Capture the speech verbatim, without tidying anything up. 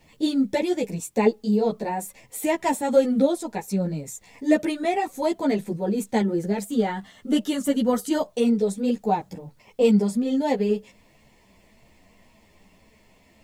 Imperio de Cristal y otras, se ha casado en dos ocasiones. La primera fue con el futbolista Luis García, de quien se divorció en dos mil cuatro. En dos mil nueve,